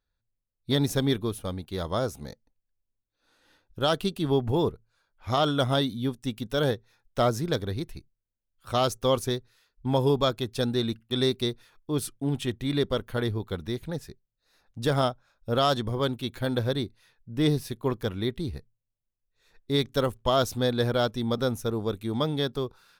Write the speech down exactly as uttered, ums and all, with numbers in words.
یعنی سمیر گوسوامی کی آواز میں۔ راکھی کی وہ بھور حال نہائی یوتی کی طرح تازی لگ رہی تھی، خاص طور سے مہوبہ کے چندیلی قلعے کے اس اونچے ٹیلے پر کھڑے ہو کر دیکھنے سے، جہاں راج بھون کی کھنڈہری دیہ سے کڑ کر لیٹی ہے۔ ایک طرف پاس میں لہراتی مدن سروور کی امنگیں تو